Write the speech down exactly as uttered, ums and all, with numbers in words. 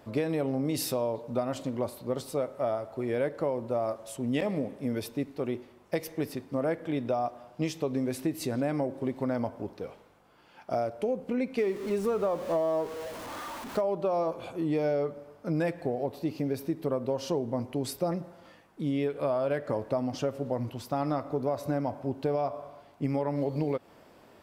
Genijalnu misao današnjeg vlastodršca koji je rekao da su njemu investitori eksplicitno rekli da ništa od investicija nema ukoliko nema puteva. To otprilike izgleda kao da je neko od tih investitora došao u Bantustan i rekao tamo šefu Bantustana, kod vas nema puteva i moramo od nule